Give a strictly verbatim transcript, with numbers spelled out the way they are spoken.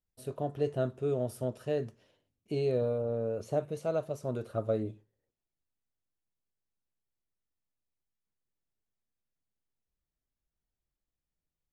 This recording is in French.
se complète un peu, on s'entraide et euh, c'est un peu ça la façon de travailler.